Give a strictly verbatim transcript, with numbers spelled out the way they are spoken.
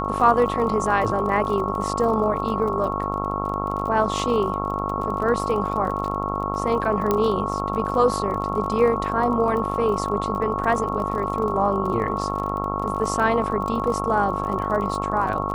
The father turned his eyes on Maggie with a still more eager look, while she, with a bursting heart, sank on her knees to be closer to the dear, time-worn face which had been present with her through long years, as the sign of her deepest love and hardest trial.